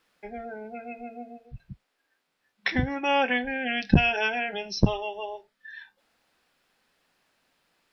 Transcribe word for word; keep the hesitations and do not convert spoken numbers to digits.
그 말을 다 알면서